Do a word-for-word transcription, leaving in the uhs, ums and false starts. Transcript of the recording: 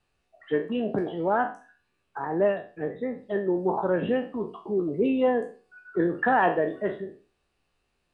شادين في الحوار على اساس انه مخرجاته تكون هي القاعده الاساسيه